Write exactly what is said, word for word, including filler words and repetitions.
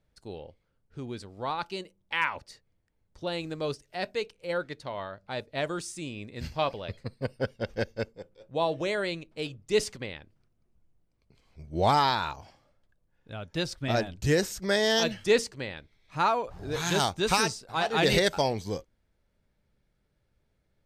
school who was rocking out, playing the most epic air guitar I've ever seen in public while wearing a Discman. Wow. A Discman. A Discman? A Discman. How? Wow. This, this how, is, how I, did I the need, headphones look?